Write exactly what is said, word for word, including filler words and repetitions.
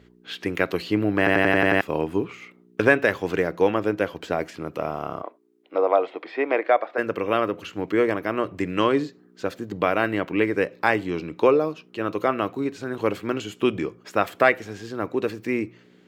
στην κατοχή μου με μεθόδους. Δεν τα έχω βρει ακόμα, δεν τα έχω ψάξει να τα, να τα βάλω στο πι σι. Μερικά από αυτά είναι τα προγράμματα που χρησιμοποιώ για να κάνω denoise σε αυτή την παράνοια που λέγεται Άγιος Νικόλαος και να το κάνω να ακούγεται σαν ηχογραφημένο σε στούντιο. Στα αυτάκια σας εσείς να ακούτε αυτή τη